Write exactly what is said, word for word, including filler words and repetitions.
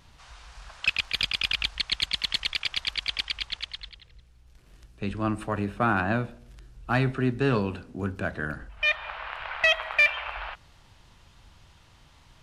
Page one forty-five, ivory-billed woodpecker.